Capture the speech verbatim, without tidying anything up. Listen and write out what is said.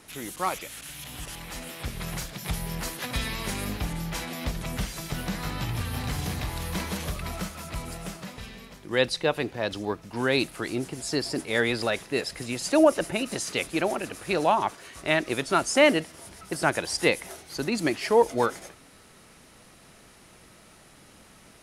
through your project. The red scuffing pads work great for inconsistent areas like this because you still want the paint to stick. You don't want it to peel off, and if it's not sanded, it's not going to stick. So these make short work.